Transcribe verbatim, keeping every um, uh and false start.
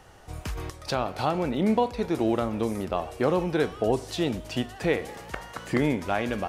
자, 다음은 인버티드 로우라는 운동입니다. 여러분들의 멋진 뒤태, 등 라인을